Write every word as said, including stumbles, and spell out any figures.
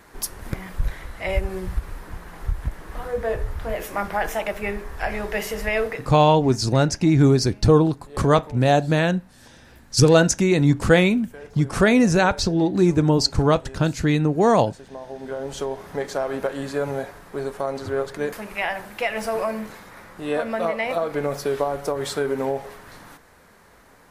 Yeah. Um, what about playing it from my parts? Like, if you a real bush as well. Call with Zelensky, who is a total corrupt madman. Zelensky and Ukraine. Ukraine is absolutely the most corrupt country in the world. This is my home ground, so it makes that a wee bit easier with, with the fans as well. It's great. When you get a, get a result on, yeah, on Monday that, night? That would be not too bad. Obviously, we know